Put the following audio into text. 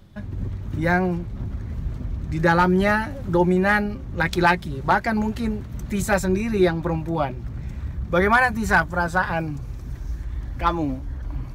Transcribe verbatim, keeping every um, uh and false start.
yang di dalamnya dominan laki-laki, bahkan mungkin Tisa sendiri yang perempuan. Bagaimana Tisa perasaan kamu